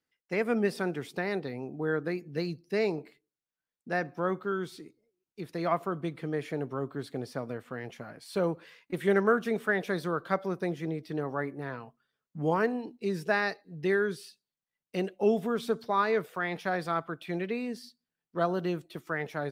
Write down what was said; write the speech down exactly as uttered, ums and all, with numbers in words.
they have a misunderstanding where they, they think that brokers, if they offer a big commission, a broker is going to sell their franchise. So if you're an emerging franchise, there are a couple of things you need to know right now. One is that there's an oversupply of franchise opportunities relative to franchise